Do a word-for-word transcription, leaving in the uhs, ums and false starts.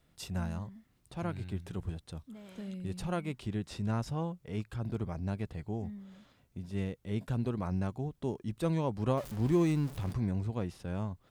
지나요. 음. 철학의 음. 길 들어보셨죠? 네. 네. 이제 철학의 길을 지나서 에이칸도를 만나게 되고 음. 이제 에이칸도를 만나고 또 입장료가 무라, 무료인 단풍 명소가 있어요.